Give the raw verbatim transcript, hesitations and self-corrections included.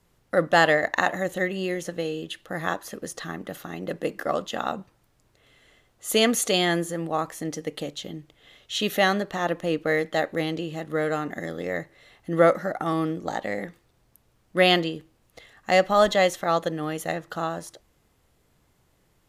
Or better, at her thirty years of age, perhaps it was time to find a big girl job. Sam stands and walks into the kitchen. She found the pad of paper that Randy had wrote on earlier and wrote her own letter. Randy, I apologize for all the noise I have caused.